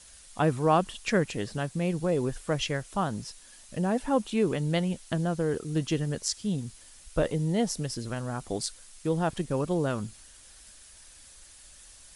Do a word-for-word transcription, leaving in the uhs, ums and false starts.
I've robbed churches, and I've made way with fresh air funds, and I've helped you in many another legitimate scheme. But in this, Missus Van Raffles, you'll have to go it alone.